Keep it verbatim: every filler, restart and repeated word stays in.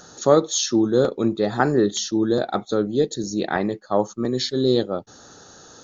Volksschule und der Handelsschule absolvierte sie eine kaufmännische Lehre.